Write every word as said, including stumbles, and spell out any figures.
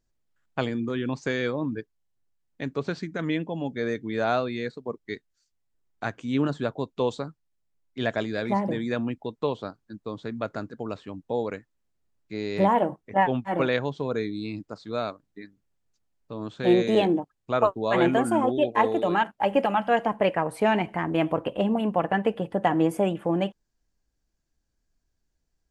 saliendo yo no sé de dónde. Entonces sí también como que de cuidado y eso, porque aquí es una ciudad costosa y la calidad vis- de Claro, vida es muy costosa, entonces hay bastante población pobre, que claro, es claro. complejo sobrevivir en esta ciudad, ¿me entiendes? Entonces, Entiendo. claro, Bu- tú vas a Bueno, ver los entonces hay que, hay que lujos. tomar, hay que tomar todas estas precauciones también, porque es muy importante que esto también se difunda